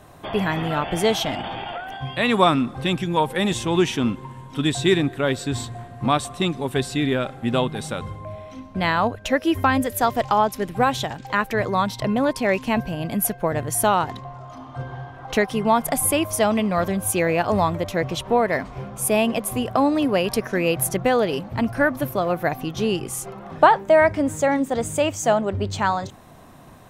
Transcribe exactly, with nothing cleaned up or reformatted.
behind the opposition. Anyone thinking of any solution to the Syrian crisis must think of a Syria without Assad. Now, Turkey finds itself at odds with Russia after it launched a military campaign in support of Assad. Turkey wants a safe zone in northern Syria along the Turkish border, saying it's the only way to create stability and curb the flow of refugees. But there are concerns that a safe zone would be challenged.